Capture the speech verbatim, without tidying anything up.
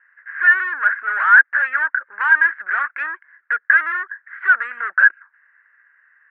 سٲری مصنوعات تھٲیوکھ وانَس برٛونٛہہ کِنۍ تہٕ کٕنِو سیوٚدُے لوٗکن۔